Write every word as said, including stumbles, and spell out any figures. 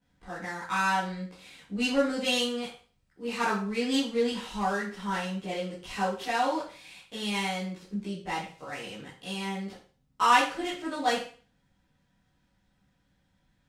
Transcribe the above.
partner. Um, we were moving, we had a really, really hard time getting the couch out and the bed frame. And I couldn't for the life,